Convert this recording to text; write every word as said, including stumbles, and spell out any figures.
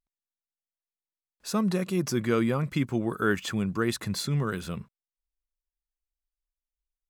Some decades ago, young people were urged to embrace consumerism.